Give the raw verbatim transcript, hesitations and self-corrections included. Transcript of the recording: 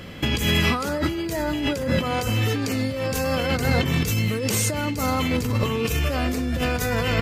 Hari yang berbahagia bersamamu, oh Kanda.